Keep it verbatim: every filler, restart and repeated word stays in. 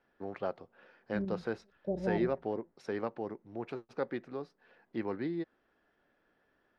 un rato. Mm, Entonces qué se raro. iba por, se iba por muchos capítulos y volvía